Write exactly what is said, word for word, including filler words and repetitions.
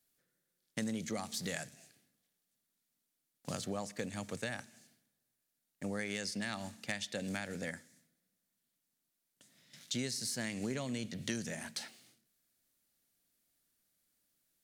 And then he drops dead. Well, his wealth couldn't help with that. And where he is now, cash doesn't matter there. Jesus is saying we don't need to do that.